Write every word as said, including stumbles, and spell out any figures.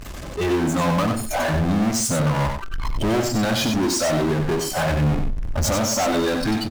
الزاماً فنی نیستن ها، قفل نشید به صلاحیت فنی. مثلا صلاحیتایی که